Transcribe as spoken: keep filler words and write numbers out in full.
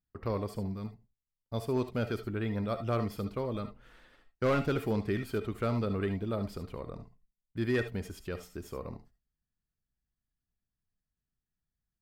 hört talas om den. Han sa åt mig att jag skulle ringa larmcentralen. Jag har en telefon till så jag tog fram den och ringde larmcentralen. Vi vet missus Justice, sa de.